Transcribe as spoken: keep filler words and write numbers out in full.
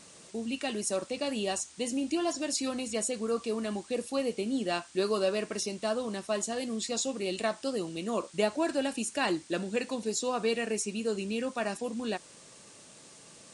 Pública Luisa Ortega Díaz desmintió las versiones y aseguró que una mujer fue detenida luego de haber presentado una falsa denuncia sobre el rapto de un menor. De acuerdo a la fiscal, la mujer confesó haber recibido dinero para formular